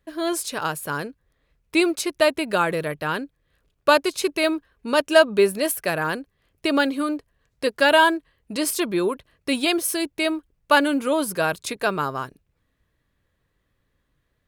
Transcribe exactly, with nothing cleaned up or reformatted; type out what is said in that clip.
ہٲنٛز چھِ آسان تِم چھِ تتہِ گاڈٕ رٹان پتہٕ چھِ تِم مطلب بِزنٮ۪س کران تِمن ہُنٛد تہٕ کران ڈسٹربیوٗٹ تہٕ ییٚمہِ سۭتۍ تِم پنُن روزگار چھِ کماوان۔